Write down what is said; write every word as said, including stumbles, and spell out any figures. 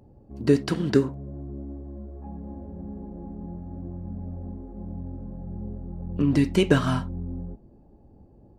de ton dos. De tes bras,